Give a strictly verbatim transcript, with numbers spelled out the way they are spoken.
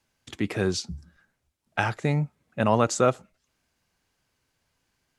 because acting and all that stuff,